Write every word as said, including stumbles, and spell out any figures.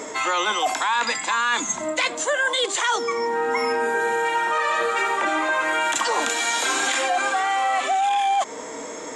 For a little private time? That critter needs help!